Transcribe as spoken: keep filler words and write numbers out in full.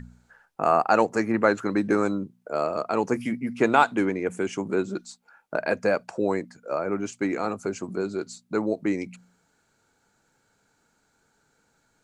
Uh, I don't think anybody's going to be doing, uh, I don't think you, you cannot do any official visits uh, at that point. Uh, it'll just be unofficial visits. There won't be any